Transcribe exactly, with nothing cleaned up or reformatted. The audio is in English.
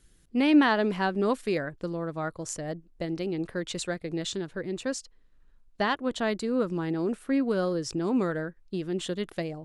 "Nay, madam, have no fear," the Lord of Arkell said, bending in courteous recognition of her interest. "That which I do of mine own free will is no murder, even should it fail."